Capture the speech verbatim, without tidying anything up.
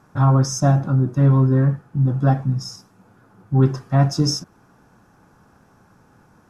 how I sat on the table there in the blackness, with patches